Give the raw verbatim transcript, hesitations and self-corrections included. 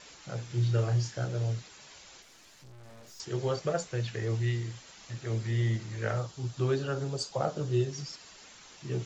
A fim de dar uma arriscada, mano. Eu gosto bastante, velho. Eu vi, eu vi já, os dois eu já vi umas quatro vezes. E eu